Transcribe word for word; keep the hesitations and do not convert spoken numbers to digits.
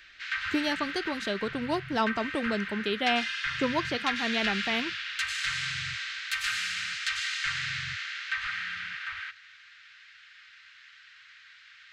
Chuyên gia phân tích quân sự của Trung Quốc là ông Tống Trung Bình cũng chỉ ra Trung Quốc sẽ không tham gia đàm phán.